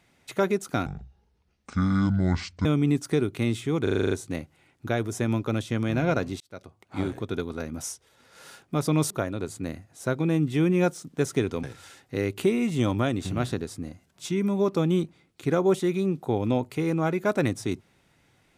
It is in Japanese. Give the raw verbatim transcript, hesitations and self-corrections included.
いっかげつかん経営の視点を身につける研修をですね、外部専門家の支援を得ながら実施したということでございます。はい、まあ、その会のですね、昨年じゅうにがつですけれども、はい、えー、経営陣を前にしましてですね、うん、チームごとにきらぼし銀行の経営の在り方について